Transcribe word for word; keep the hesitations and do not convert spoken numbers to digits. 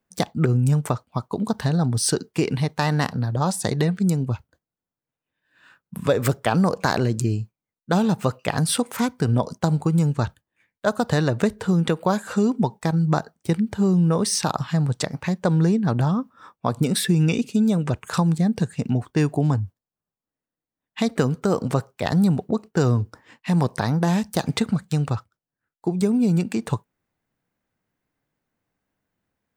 chặn đường nhân vật, hoặc cũng có thể là một sự kiện hay tai nạn nào đó xảy đến với nhân vật. Vậy vật cản nội tại là gì? Đó là vật cản xuất phát từ nội tâm của nhân vật. Đó có thể là vết thương trong quá khứ, một căn bệnh, chấn thương, nỗi sợ hay một trạng thái tâm lý nào đó, hoặc những suy nghĩ khiến nhân vật không dám thực hiện mục tiêu của mình. Hãy tưởng tượng vật cản như một bức tường hay một tảng đá chặn trước mặt nhân vật. Cũng giống như những kỹ thuật